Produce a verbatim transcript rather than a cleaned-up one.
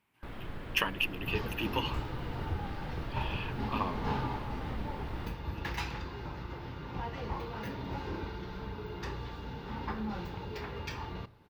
trying to communicate with people. Um,